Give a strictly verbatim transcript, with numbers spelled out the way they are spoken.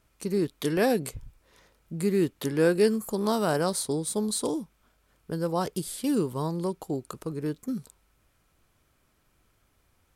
gruteløg. Gruteløgen kunne være så som så, men det var ikke uvanlig å koke på gruten.